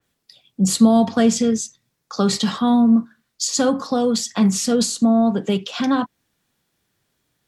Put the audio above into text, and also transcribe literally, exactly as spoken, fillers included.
In small places, close to home, so close and so small that they cannot